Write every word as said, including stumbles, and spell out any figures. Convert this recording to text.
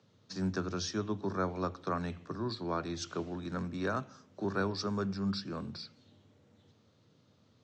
Desintegració de correu electrònic per a usuaris que vulguin enviar correus amb adjuncions.